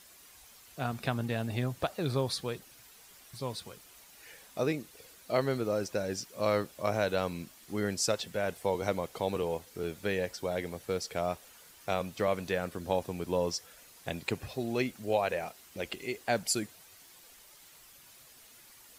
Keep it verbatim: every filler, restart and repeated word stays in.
um, coming down the hill. But it was all sweet. It was all sweet. I think I remember those days. I I had um we were in such a bad fog. I had my Commodore, the V X wagon, my first car, um, driving down from Hawthorn with Loz, and complete whiteout, like it, absolute